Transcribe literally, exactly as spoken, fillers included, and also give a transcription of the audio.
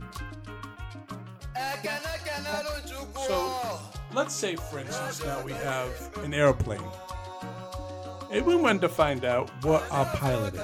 So, let's say, for instance, now we have an airplane. And we wanted to find out what our pilot is.